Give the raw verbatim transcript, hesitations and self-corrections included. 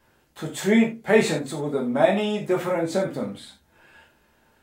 to treat patients with many different symptoms.